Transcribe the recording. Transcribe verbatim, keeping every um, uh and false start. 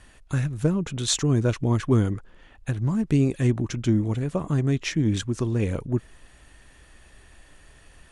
I have vowed to destroy that white worm, and my being able to do whatever I may choose with the lair would